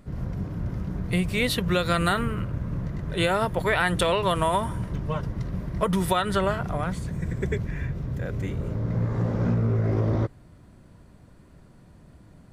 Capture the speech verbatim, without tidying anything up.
Iki sebelah kanan ya pokoknya Ancol kono. Dufan. Oh Dufan salah, awas. Hati.